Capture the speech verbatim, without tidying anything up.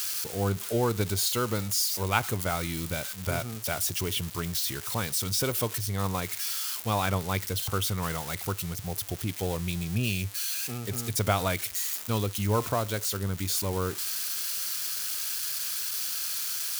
or or the disturbance or lack of value that that, mm-hmm. that situation brings to your client. So instead of focusing on like, well, I don't like this person, or I don't like working with multiple people, or me, me, me, mm-hmm. it's it's about like, no, look, your projects are going to be slower.